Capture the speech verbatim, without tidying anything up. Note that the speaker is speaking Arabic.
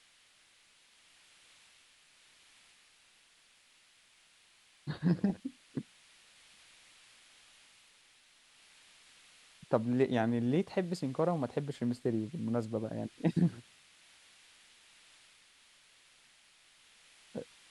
طب ليه يعني ليه تحب سينكارا وما تحبش ريمستيريو بالمناسبة بقى يعني؟